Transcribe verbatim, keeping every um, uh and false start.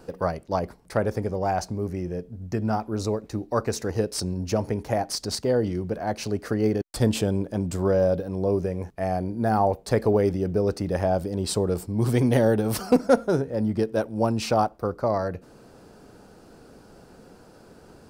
right. Like, try to think of the last movie that did not resort to orchestra hits and jumping cats to scare you, but actually created tension and dread and loathing, and now take away the ability to have any sort of moving narrative, and you get that one shot per card.